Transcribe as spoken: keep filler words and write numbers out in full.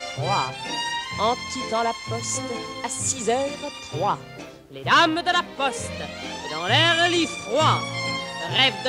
trois. En quittant la poste à six heures trois, les dames de la poste, dans l'air lit froid, rêvent de